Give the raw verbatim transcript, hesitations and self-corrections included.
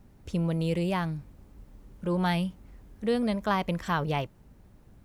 พิมพ์วันนี้หรือยังรู้ไหมเรื่องนั้นกลายเป็นข่าวใหญ่